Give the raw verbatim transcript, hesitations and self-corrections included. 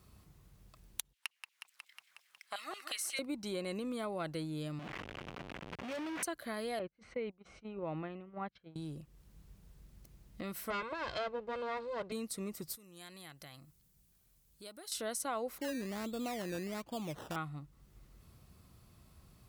Ahom kɛseɛ bi di n'anim ya wɔ adayie mu. Yɛnim takraeɛ a ɛte sɛ ebi si wɔ ɔman no mu akyɛ yie. Mframa a ɛbɛbɔ no ahoɔden tumi tutu nnua ne adan. Yɛbɛhyerɛ sɛ awofoɔ nyinaa bɛma wɔn ani akɔ mmɔfra ho.